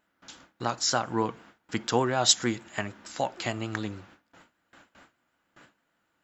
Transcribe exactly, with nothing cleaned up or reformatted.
Langsat Road, Victoria Street and Fort Canning Link.